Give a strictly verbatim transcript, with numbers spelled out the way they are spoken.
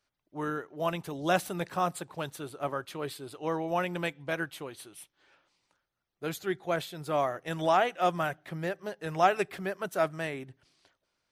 we're wanting to lessen the consequences of our choices, or we're wanting to make better choices. Those three questions are, in light of my commitment, in light of the commitments I've made,